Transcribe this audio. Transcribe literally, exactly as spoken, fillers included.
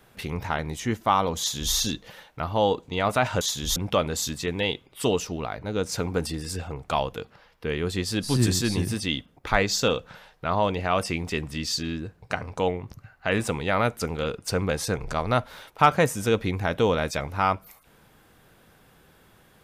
平台，你去 follow 时事，然后你要在很时很短的时间内做出来，那个成本其实是很高的。对，尤其是不只是你自己拍摄，然后你还要请剪辑师赶工，还是怎么样，那整个成本是很高。那 Podcast 这个平台对我来讲，它